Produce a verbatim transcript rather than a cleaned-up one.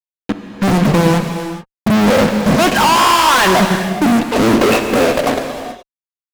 It's on!